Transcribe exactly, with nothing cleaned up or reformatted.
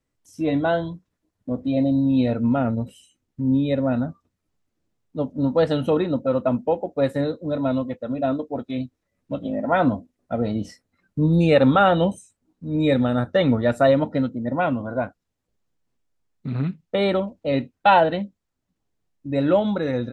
Si el man no tiene ni hermanos ni hermana, no, no puede ser un sobrino, pero tampoco puede ser un hermano que está mirando porque no tiene hermano. A ver, dice, ni hermanos ni hermanas tengo. Ya sabemos que no tiene hermanos, ¿verdad? Ujú. Pero el padre del hombre del